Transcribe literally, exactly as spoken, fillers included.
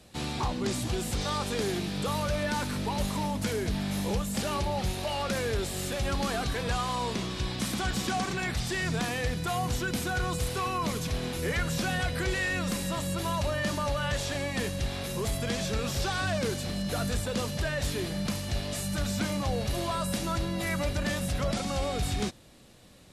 Abyśmy znali долі як покути, у цьому полі синьому як льон. Сто чорних тіней довжиться ростуть, і вже як ліс соснової малечі устріч рушають вдатися до втечі, стежину власну ніби дріт згорнуть.